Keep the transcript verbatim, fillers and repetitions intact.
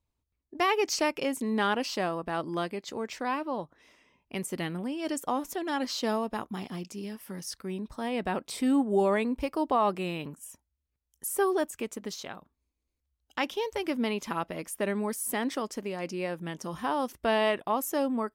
Baggage Check is not a show about luggage or travel. Incidentally, it is also not a show about my idea for a screenplay about two warring pickleball gangs. So let's get to the show. I can't think of many topics that are more central to the idea of mental health, but also more